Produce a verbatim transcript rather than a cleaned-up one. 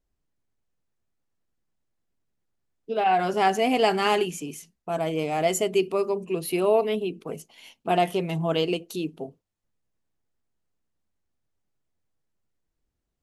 Claro, o sea, haces el análisis para llegar a ese tipo de conclusiones y pues para que mejore el equipo.